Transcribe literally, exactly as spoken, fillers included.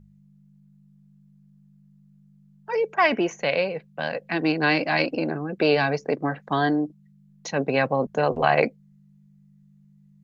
Or you'd probably be safe, but I mean, I, I, you know, it'd be obviously more fun to be able to like